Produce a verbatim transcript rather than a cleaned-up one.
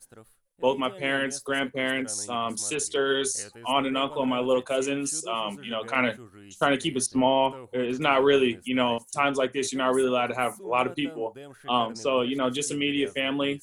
both my parents, grandparents, um, sisters, aunt and uncle, and my little cousins, um, you know, kind of trying to keep it small. It's not really, you know, times like this, you're not really allowed to have a lot of people. Um, so, you know, just immediate family.